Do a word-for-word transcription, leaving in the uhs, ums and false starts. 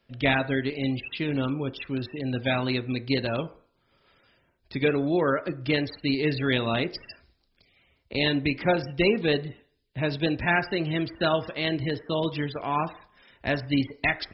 gathered in Shunem, which was in the valley of Megiddo, to go to war against the Israelites. And because David has been passing himself and his soldiers off as these